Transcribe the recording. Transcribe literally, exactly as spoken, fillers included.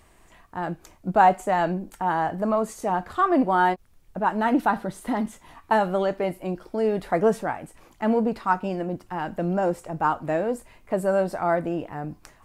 Um, but um, uh, the most uh, common one, about ninety-five percent of the lipids include triglycerides. And we'll be talking the, uh, the most about those because those are the um,